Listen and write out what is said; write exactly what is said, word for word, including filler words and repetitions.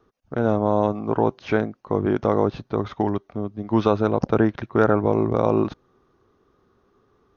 Venemaa on Rodtšenkovi tagaotsitavaks kuulutanud ning U S As elab ta riikliku järelevalve all.